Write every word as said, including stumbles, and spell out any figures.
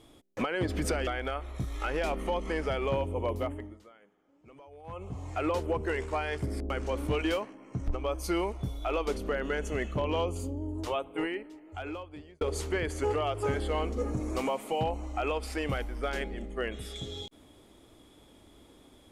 My name is Peter Aina, and here are four things I love about graphic design. Number one, I love working with clients to see my portfolio. Number two, I love experimenting with colors. Number three, I love the use of space to draw attention. Number four, I love seeing my design in print.